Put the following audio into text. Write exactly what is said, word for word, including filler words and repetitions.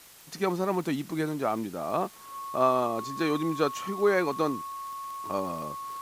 어떻게 하면 사람을 더 이쁘게 하는지 압니다. 아 진짜 요즘 저 최고의 어떤 어,